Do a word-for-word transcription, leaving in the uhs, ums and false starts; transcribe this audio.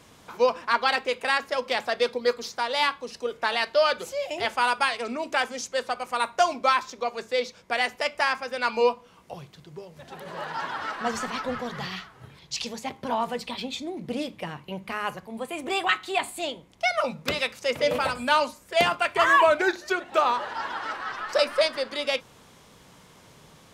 Agora, ter classe é o quê? Saber comer com os talecos, com o talé todo? Sim. É falar baixo. Eu nunca vi os pessoal pra falar tão baixo igual vocês. Parece até que tava fazendo amor. Oi, tudo bom? Tudo bom? Mas você vai concordar de que você é prova de que a gente não briga em casa como vocês brigam aqui, assim. Que não briga, que vocês sempre falam, não, senta que eu não vou nem chutar. Vocês sempre brigam aqui.